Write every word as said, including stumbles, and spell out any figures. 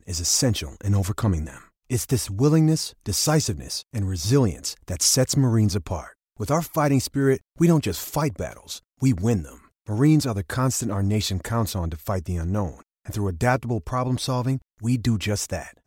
is essential in overcoming them. It's this willingness, decisiveness, and resilience that sets Marines apart. With our fighting spirit, we don't just fight battles, we win them. Marines are the constant our nation counts on to fight the unknown. And through adaptable problem solving, we do just that.